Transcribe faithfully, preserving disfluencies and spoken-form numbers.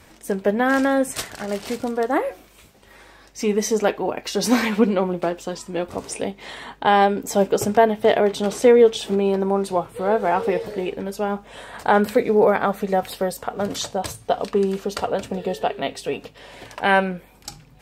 Some bananas and a cucumber there. See, this is like all extras that I wouldn't normally buy besides the milk, obviously. Um, so I've got some Benefit original cereal just for me in the mornings walk forever. Alfie will probably eat them as well. Um, fruity water Alfie loves for his packed lunch. That's, that'll be for his packed lunch when he goes back next week. Um,